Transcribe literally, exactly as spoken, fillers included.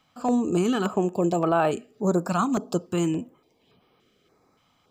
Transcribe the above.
மேலழகும் கொண்டவளாய் ஒரு கிராமத்து பெண்.